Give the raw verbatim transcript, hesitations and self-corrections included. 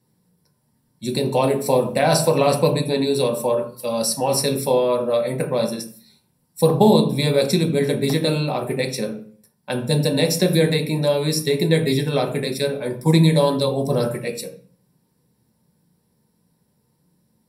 You can call it for D A S for large public venues or for uh, small cell for uh, enterprises. For both, we have actually built a digital architecture. And then the next step we are taking now is taking that digital architecture and putting it on the open architecture.